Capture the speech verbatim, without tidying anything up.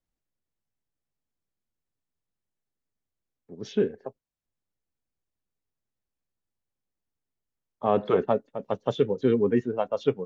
不是他啊，对他他他他是否就是我的意思是他他是否